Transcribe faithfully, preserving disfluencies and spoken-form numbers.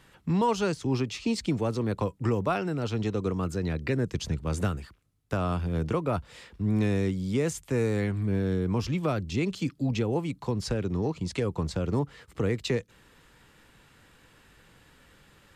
może służyć chińskim władzom jako globalne narzędzie do gromadzenia genetycznych baz danych. Ta droga jest możliwa dzięki udziałowi koncernu, chińskiego koncernu w projekcie